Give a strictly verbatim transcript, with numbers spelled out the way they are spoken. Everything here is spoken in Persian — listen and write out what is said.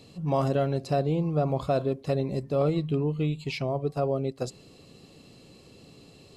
ماهرانه ترین و مخرب ترین ادعای دروغی که شما بتوانید تصور